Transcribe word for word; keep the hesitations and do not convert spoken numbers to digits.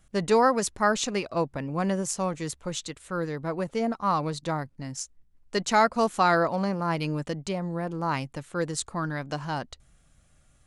The door was partially open. One of the soldiers pushed it further, but within all was darkness, the charcoal fire only lighting with a dim red light the furthest corner of the hut.